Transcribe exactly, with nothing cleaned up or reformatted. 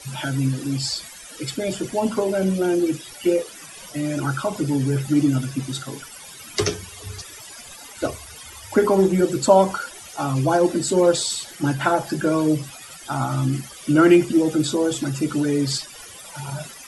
having at least experience with one programming language, Git, and are comfortable with reading other people's code. So, quick overview of the talk, uh, why open source, my path to go, um, learning through open source, my takeaways, uh,